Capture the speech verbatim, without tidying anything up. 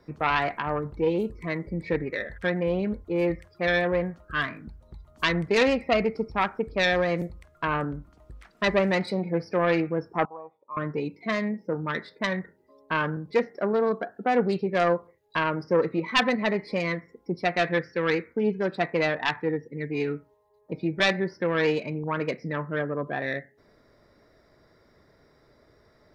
by our Day ten contributor. Her name is Carolyn Hines. I'm very excited to talk to Carolyn. Um, as I mentioned, her story was published on Day ten, so March tenth, um, just a little, about a week ago. Um, so if you haven't had a chance to check out her story, please go check it out after this interview. If you've read her story and you want to get to know her a little better,